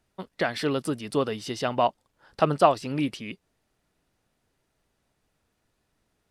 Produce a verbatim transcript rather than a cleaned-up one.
展示了自己做的一些香包，它们造型立体。